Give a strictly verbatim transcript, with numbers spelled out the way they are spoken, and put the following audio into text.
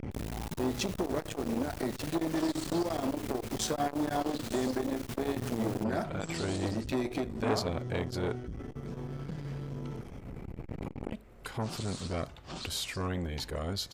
ekikolwa kyonna ekigendereddwamu okusaanyaawo eddembe n'ebbeetu yonna eziteekeddwa. Confident about destroying these guys.